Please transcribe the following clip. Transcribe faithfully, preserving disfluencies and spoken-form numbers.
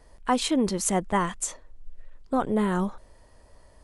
I shouldn't have said that. Not now.